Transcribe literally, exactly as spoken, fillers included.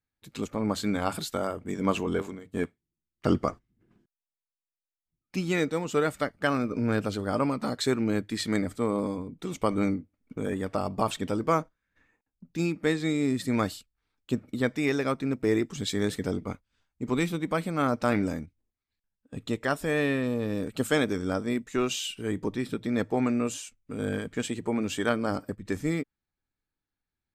ότι τέλος πάντων μας είναι άχρηστα ή δεν μας βολεύουν και τα λοιπά. Τι γίνεται όμως, ωραία, αυτά κάνανε τα ζευγαρώματα, ξέρουμε τι σημαίνει αυτό τέλος πάντων ε, για τα buffs και τα λοιπά. Τι παίζει στη μάχη και γιατί έλεγα ότι είναι περίπου σε σειρές και τα λοιπά. Υποτίθεται ότι υπάρχει ένα timeline και, κάθε... και φαίνεται δηλαδή ποιος υποτίθεται ότι είναι επόμενος, ποιος έχει επόμενο σειρά να επιτεθεί